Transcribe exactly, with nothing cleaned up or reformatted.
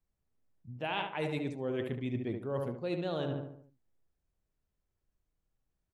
that I think is where there could be the big growth. And Clay Millen,